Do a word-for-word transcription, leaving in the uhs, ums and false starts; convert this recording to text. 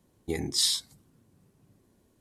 inconvenience